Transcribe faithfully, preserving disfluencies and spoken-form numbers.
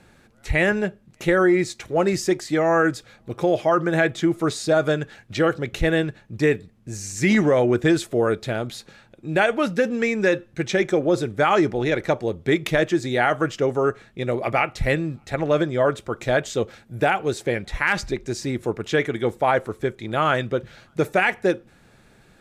ten carries, twenty-six yards. Mecole Hardman had two for seven. Jerick McKinnon did zero with his four attempts. That was didn't mean that Pacheco wasn't valuable. He had a couple of big catches. He averaged over, you know, about ten, eleven yards per catch. So that was fantastic to see for Pacheco to go five for fifty-nine. But the fact that